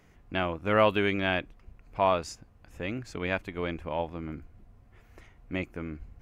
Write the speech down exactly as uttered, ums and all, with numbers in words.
Now they're all doing that pause thing, so we have to go into all of them and make them